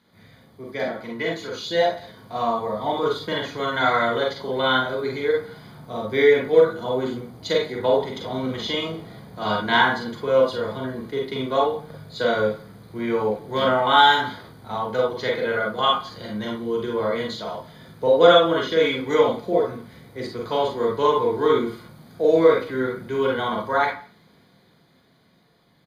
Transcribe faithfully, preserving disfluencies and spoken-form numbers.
We've got our condenser set. Uh, we're almost finished running our electrical line over here. Uh, very important, always check your voltage on the machine. Uh, nines and twelves are one hundred fifteen volt. So we'll run our line, I'll double check it at our box, and then we'll do our install. But what I want to show you real important is because we're above a roof, or if you're doing it on a bracket,